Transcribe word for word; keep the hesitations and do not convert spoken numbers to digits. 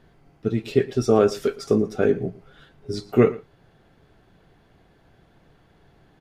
But he kept his eyes fixed on the table, his grip